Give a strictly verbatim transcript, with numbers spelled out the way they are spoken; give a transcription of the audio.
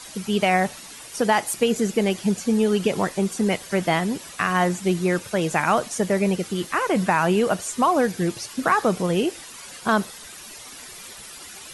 to be there. So that space is going to continually get more intimate for them as the year plays out. So they're going to get the added value of smaller groups, probably. Um,